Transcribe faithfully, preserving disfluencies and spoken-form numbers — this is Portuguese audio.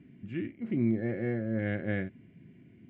de enfim, é é é